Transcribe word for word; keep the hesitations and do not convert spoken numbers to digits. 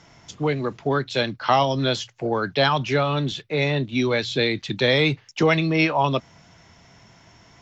Wing reports and columnist for Dow Jones and U S A Today. Joining me on the